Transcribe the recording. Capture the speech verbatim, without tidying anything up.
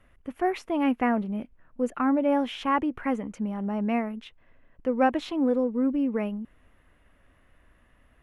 The first thing I found in it was Armadale's shabby present to me on my marriage, the rubbishing little ruby ring.